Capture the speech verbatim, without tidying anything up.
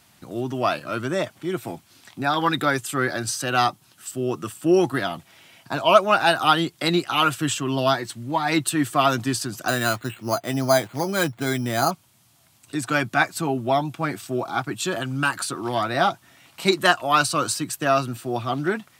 all the way over there. Beautiful. Now I want to go through and set up for the foreground. And I don't want to add any artificial light. It's way too far in the distance to add any artificial light anyway. So what I'm going to do now is go back to a one point four aperture and max it right out. Keep that I S O at six thousand four hundred.